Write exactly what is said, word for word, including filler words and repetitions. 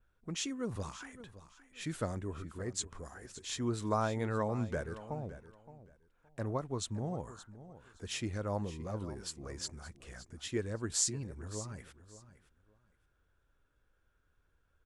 When she revived, she found to her great surprise that she was lying in her own bed at home. And what was more, that she had on the loveliest lace nightcap that she had ever seen in her life.